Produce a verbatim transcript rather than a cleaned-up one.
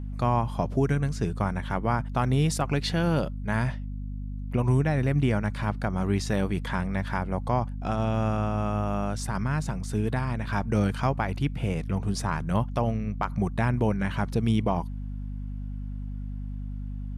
ก็ขอพูดเรื่องหนังสือก่อนนะครับว่าตอนนี้ Stock Lecture นะลงทุนได้ในเล่มเดียวนะครับกลับมารีเซลอีกครั้งนะครับแล้วก็สามารถสั่งซื้อได้นะครับโดยเข้าไปที่เพจลงทุนศาสตร์เนาะตรงปักหมุดด้านบนนะครับจะมีบอก